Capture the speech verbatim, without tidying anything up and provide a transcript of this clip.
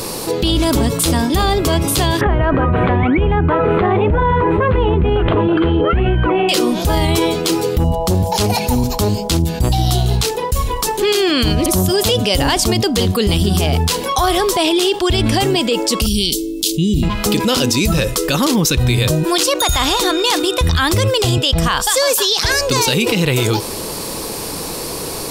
पीला बक्सा, लाल बक्सा, हरा बक्सा, नीला बक्सा, रे बक्सा में देखे नीचे से ऊपर। हम्म, सूजी गैराज में तो बिल्कुल नहीं है और हम पहले ही पूरे घर में देख चुके हैं। हम्म, कितना अजीब है, कहाँ हो सकती है? मुझे पता है, हमने अभी तक आंगन में नहीं देखा। सूजी आंगन। तुम सही कह रही हो।